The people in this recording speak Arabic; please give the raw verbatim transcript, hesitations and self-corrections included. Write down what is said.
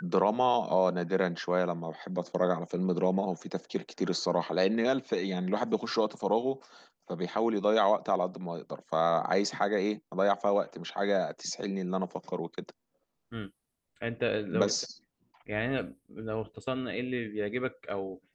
دراما اه نادرا شويه لما بحب اتفرج على فيلم دراما او في تفكير كتير الصراحه، لان هي الف... يعني الواحد بيخش وقت فراغه فبيحاول يضيع وقت على قد ما يقدر، فعايز حاجه ايه اضيع فيها وقت، مش حاجه تسحلني ان انا افكر وكده. امم انت لو بس يعني لو اختصرنا ايه اللي بيعجبك او